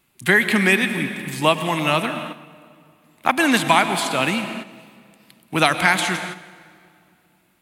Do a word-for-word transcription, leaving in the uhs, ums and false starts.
Very committed. We've loved one another. I've been in this Bible study with our pastor